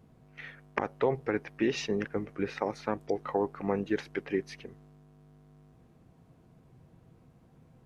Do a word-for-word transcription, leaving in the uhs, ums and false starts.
Потом пред песенниками поплясал сам полковой командир с Петрицким.